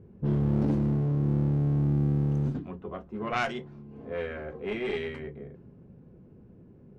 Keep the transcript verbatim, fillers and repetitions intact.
molto particolari, eh, e